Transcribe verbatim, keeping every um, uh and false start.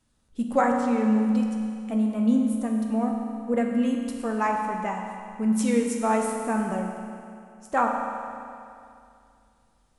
He quietly removed it, and in an instant more would have leaped for life or death, when Cyril's voice thundered, "Stop!"